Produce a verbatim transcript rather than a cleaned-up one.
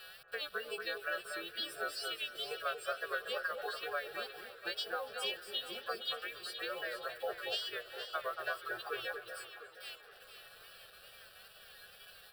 Приведем Францию бизнес в середине двадцатого века после войны начинал деть и погибли успелое на поприще, обогнав конкурентов.